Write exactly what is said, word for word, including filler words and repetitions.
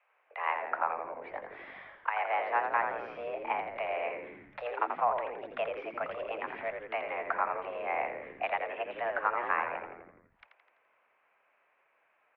der er kongehuset. Og jeg vil altså også bare lige sige, at øh, din opfordring igen til at gå lige ind og følge den øh, kongelige, øh, eller den hæklede kongerække.